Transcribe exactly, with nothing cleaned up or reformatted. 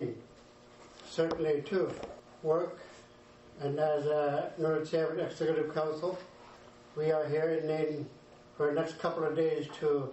certainly to work, and as a Northern Chairman Executive Council, we are here in Naden for the next couple of days to